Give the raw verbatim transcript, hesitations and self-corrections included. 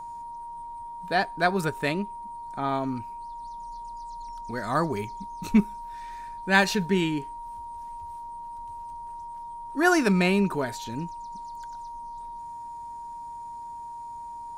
that that was a thing. Um, where are we? That should be really the main question.